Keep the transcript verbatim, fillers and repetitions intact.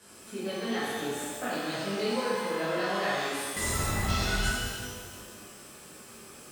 Fidel Velázquez, para Imagen del Golfo, Laura Morales.